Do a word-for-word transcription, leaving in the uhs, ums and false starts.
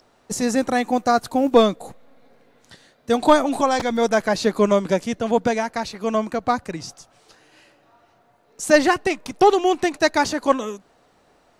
precisa entrar em contato com o banco. Tem um, um colega meu da Caixa Econômica aqui, então vou pegar a Caixa Econômica para Cristo. Você já tem, todo mundo tem que ter Caixa Econômica.